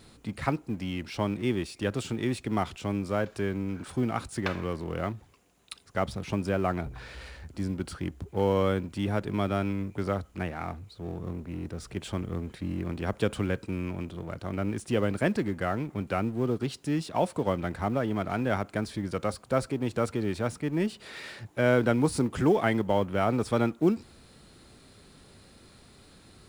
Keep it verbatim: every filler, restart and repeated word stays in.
die kannten die schon ewig. Die hat das schon ewig gemacht, schon seit den frühen achtzigern oder so, ja. Das gab es schon sehr lange, diesen Betrieb. Und die hat immer dann gesagt, naja, so irgendwie, das geht schon irgendwie und ihr habt ja Toiletten und so weiter. Und dann ist die aber in Rente gegangen und dann wurde richtig aufgeräumt. Dann kam da jemand an, der hat ganz viel gesagt, das, das geht nicht, das geht nicht, das geht nicht. Äh, dann musste ein Klo eingebaut werden. Das war dann unten